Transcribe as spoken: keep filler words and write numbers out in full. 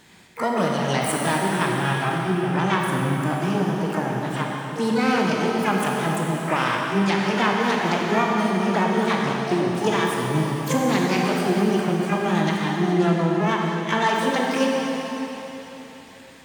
ก็เหมือนหลายๆสัปดาห์ที่ผ่านมาเนาะดูเหมือนว่าราศีมีนก็ให้ลงไปก่อนนะคะปีหน้าเนี่ยเรื่องความสัมพันธ์จะดีกว่าคุณอยากให้ดาวพฤหัสย้ายอีกรอบนึงให้ดาวพฤหัสเนี่ยไปอยู่ที่ราศีมีนช่วงนั้นเนี่ยก็คือไม่มีคนเข้ามานะคะมีแนวโน้มว่าอะไรที่มันคิด